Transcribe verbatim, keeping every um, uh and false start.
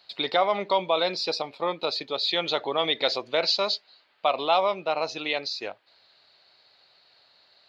explicàvem com València s'enfronta a situacions econòmiques adverses, parlàvem de resiliència.